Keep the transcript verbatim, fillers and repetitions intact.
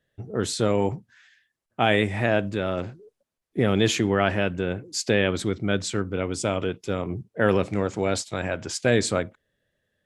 or so, I had, uh, you know, an issue where I had to stay. I was with MedServ, but I was out at um, Airlift Northwest and I had to stay. So I